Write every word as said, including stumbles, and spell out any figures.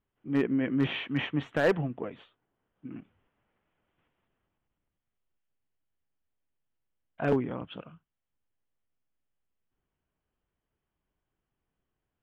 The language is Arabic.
م م مش مش مستوعبهم كويس. إمم. أوي آه بصراحة.